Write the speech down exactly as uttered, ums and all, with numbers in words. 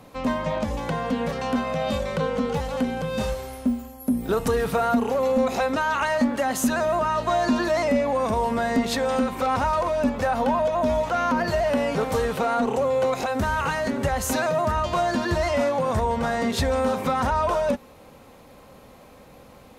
لطيف الروح ما عنده سوى ظلي وهو من شوفها وده وغالي. لطيف الروح ما عنده سوى ظلي وهو من شوفها